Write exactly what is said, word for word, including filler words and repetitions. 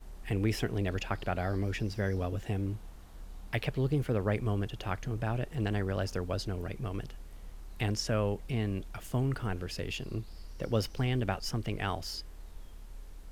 and we certainly never talked about our emotions very well with him. I kept looking for the right moment to talk to him about it, and then I realized there was no right moment. And so in a phone conversation that was planned about something else,